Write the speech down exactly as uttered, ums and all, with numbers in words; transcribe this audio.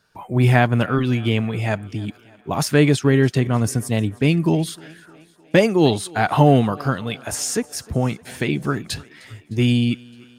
we have in the early game, we have the Las Vegas Raiders taking on the Cincinnati Bengals. Bengals at home are currently a six-point favorite. The